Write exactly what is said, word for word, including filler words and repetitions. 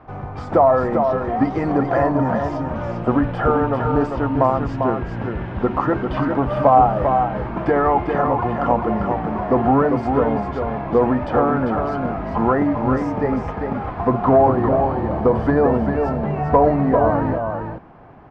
Starring The Independents, The Return of Mister Monster, The Crypt Keeper five, Darrow Chemical Company, The Brimstones, The Returners, Grave Mistake, Vagoria, The Villains, Boneyard.